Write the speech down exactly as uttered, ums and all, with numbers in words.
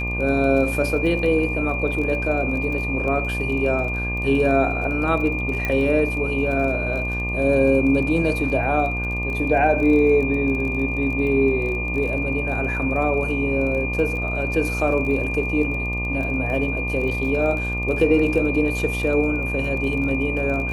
فصديقي كما قلت لك مدينة مراكش هي هي النابض بالحياة، وهي مدينة تدعى تدعى بالمدينة الحمراء، وهي تزخر بالكثير من المعالم التاريخية. وكذلك مدينة شفشاون، فهذه المدينة